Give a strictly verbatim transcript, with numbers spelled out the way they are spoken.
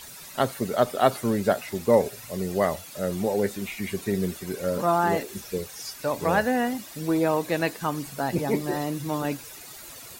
As for the, as, as for his actual goal, I mean, wow! Um, what a way to introduce your team into the uh, right. Into, Stop yeah. right there. We are going to come to that, young man. My